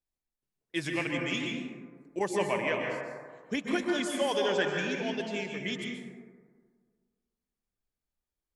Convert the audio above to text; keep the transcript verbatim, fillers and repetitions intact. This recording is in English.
Is it going to be me or somebody else? He quickly saw that there's a need on the team for Michi.